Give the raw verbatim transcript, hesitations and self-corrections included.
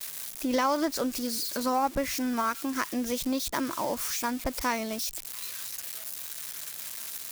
Die Lausitz und die sorbischen Marken hatten sich nicht am Aufstand beteiligt.